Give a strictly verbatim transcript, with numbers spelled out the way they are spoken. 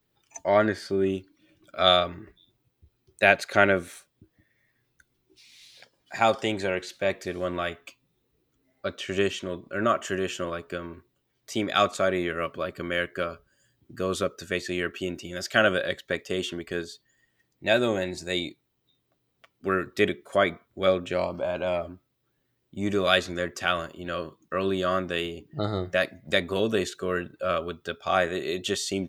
honestly, um, that's kind of how things are expected when like a traditional or not traditional like um team outside of Europe like America goes up to face a European team. That's kind of an expectation because Netherlands they were did a quite well job at um, utilizing their talent. You know, early on they uh-huh. that that goal they scored uh, with Depay, it, it just seemed